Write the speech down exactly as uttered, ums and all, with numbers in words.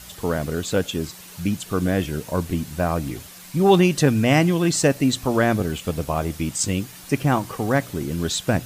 parameters such as beats per measure or beat value. You will need to manually set these parameters for the Body Beat Sync to count correctly in respect